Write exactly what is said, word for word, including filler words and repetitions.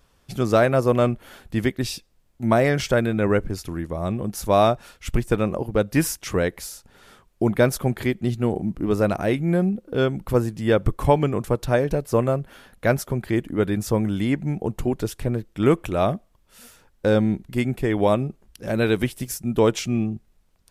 nicht nur seiner, sondern die wirklich Meilensteine in der Rap-History waren. Und zwar spricht er dann auch über Diss-Tracks und ganz konkret nicht nur um, über seine eigenen, ähm, quasi die er bekommen und verteilt hat, sondern ganz konkret über den Song Leben und Tod des Kenneth Glöckler ähm, gegen K eins, einer der wichtigsten deutschen